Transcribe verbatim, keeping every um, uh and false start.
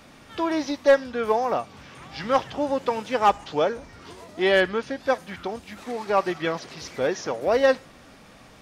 tous les items devant là. Je me retrouve, autant dire, à poil. Et elle me fait perdre du temps. Du coup, regardez bien ce qui se passe. Royal